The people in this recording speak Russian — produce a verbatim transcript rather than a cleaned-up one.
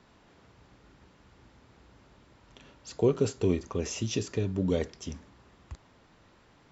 сколько стоит классическая bugatti